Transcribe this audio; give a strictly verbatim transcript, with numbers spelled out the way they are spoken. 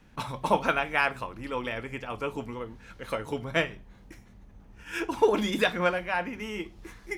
เอาพนักงานของที่โรงแรมนี่คือจะเอาเสื้อคลุมไปคอยคุมให้โอ้ดีจังพนักงานที่นี่